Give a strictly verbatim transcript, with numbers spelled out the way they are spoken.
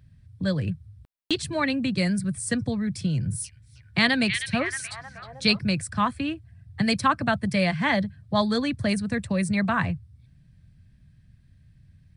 Lily. Each morning begins with simple routines. Anna makes toast, Jake makes coffee, and they talk about the day ahead while Lily plays with her toys nearby.